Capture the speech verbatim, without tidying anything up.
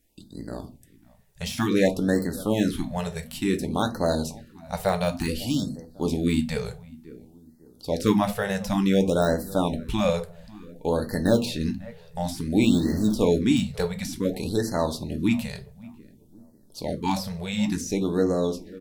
you know. And shortly after making friends with one of the kids in my class, I found out that he was a weed dealer. So I told my friend Antonio that I had found a plug or a connection on some weed, and he told me that we could smoke at his house on the weekend. So I bought some weed and cigarillos